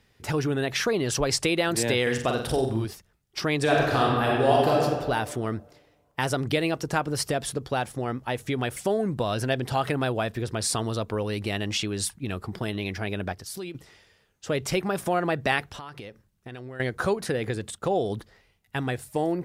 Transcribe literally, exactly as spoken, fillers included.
tells you when the next train is. So I stay downstairs yeah. by the toll booth. Train's about to come. I walk up to the platform. As I'm getting up the top of the steps of the platform, I feel my phone buzz, and I've been talking to my wife because my son was up early again, and she was, you know, complaining and trying to get him back to sleep. So I take my phone out of my back pocket, and I'm wearing a coat today because it's cold, and my phone